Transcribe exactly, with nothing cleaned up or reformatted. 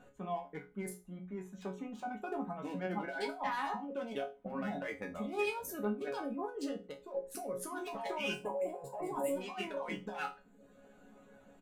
その エフピーエス、ティーピーエス 初心者の人でも楽しめるぐらいの、うん、本当にオンライン対戦なんです。プレイヤー数がにからよんじゅうって。そう、そう、そういう特徴です。今、いいとこ行った。